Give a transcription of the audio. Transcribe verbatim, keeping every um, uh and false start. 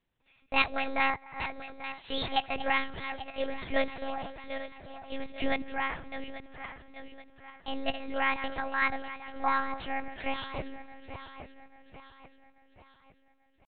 That when the sea hit the ground, it was good, it was good ground, and then running a lot of long-term Christian